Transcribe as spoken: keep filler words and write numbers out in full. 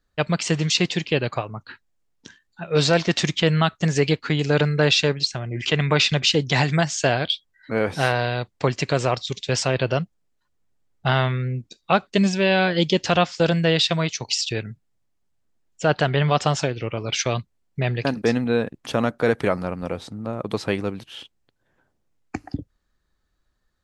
Yapmak istediğim şey Türkiye'de kalmak. Özellikle Türkiye'nin Akdeniz Ege kıyılarında yaşayabilirsem, hani ülkenin başına bir şey gelmezse eğer, Evet. e, politika zart zurt vesaireden, em, Akdeniz veya Ege taraflarında yaşamayı çok istiyorum. Zaten benim vatan sayılır oralar şu an, Yani memleket. benim de Çanakkale planlarım arasında. O da sayılabilir.